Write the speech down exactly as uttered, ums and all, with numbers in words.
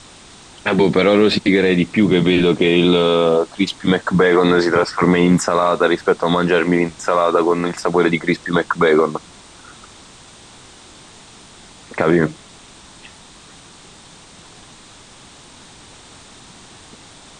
Eh, boh, però rosicherei di più che vedo che il eh, Crispy McBacon si trasforma in insalata rispetto a mangiarmi l'insalata con il sapore di Crispy McBacon. Capito?